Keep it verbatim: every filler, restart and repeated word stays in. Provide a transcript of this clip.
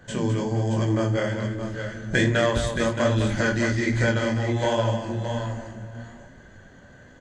رسوله أما بعد فإن أصدق الحديث كلام الله